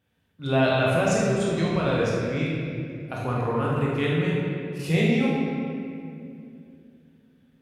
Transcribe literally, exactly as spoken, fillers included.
La la frase que uso yo para describir a Juan Román Riquelme: "Genio".